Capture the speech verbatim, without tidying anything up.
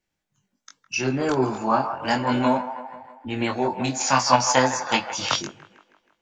Je mets aux voix l'amendement numéro mille cinq cent seize rectifié.